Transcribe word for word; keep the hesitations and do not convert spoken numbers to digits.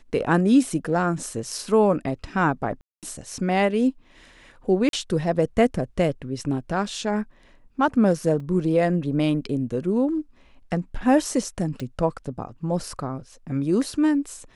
the uneasy glances thrown at her by Princess Mary, who wished to have a tête-à-tête with Natasha, Mademoiselle Bourienne remained in the room and persistently talked about Moscow's amusements